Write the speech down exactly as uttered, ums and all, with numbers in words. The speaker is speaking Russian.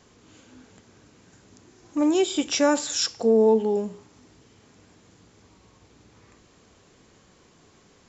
мне сейчас в школу